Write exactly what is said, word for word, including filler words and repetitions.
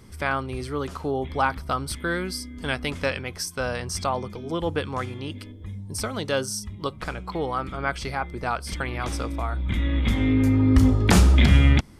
found these really cool black thumb screws, and I think that it makes the install look a little bit more unique. It certainly does look kind of cool. I'm, I'm actually happy with how it's turning out so far.